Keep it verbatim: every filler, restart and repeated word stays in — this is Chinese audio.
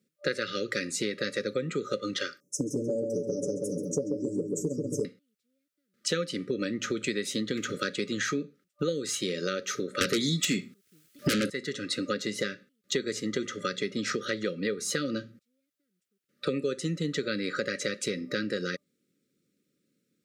大家好，感谢大家的关注和捧场。今天呢，给大家讲这样一个有趣的案件。交警部门出具的行政处罚决定书漏写了处罚的依据。那么在这种情况之下，这个行政处罚决定书还有没有效呢？通过今天这个案例和大家简单的来